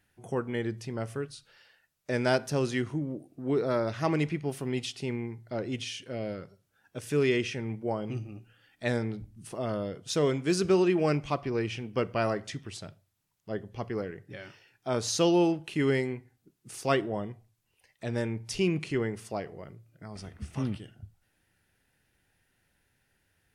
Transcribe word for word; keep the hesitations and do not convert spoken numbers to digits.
coordinated team efforts. And that tells you who, uh, how many people from each team, uh, each uh, affiliation won. Mm-hmm. And uh, so Invisibility won population, but by like two percent, like popularity. Yeah. Uh, solo queuing, Flight won. And then team queuing, Flight won. And I was like, fuck mm. yeah.